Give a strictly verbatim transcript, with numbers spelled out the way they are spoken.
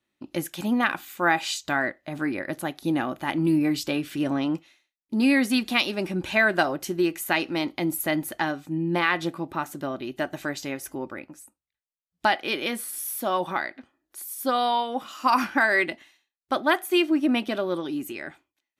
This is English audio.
is getting that fresh start every year. It's like, you know, that New Year's Day feeling. New Year's Eve can't even compare, though, to the excitement and sense of magical possibility that the first day of school brings. But it is so hard. So hard. But let's see if we can make it a little easier.